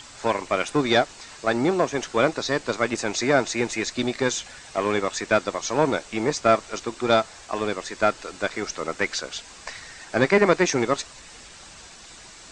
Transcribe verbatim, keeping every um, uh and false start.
Forn per estudiar, l'any mil nou-cents quaranta-set es va llicenciar en Ciències Químiques a la Universitat de Barcelona i més tard es doctorà a la Universitat de Houston, a Texas. En aquella mateixa universitat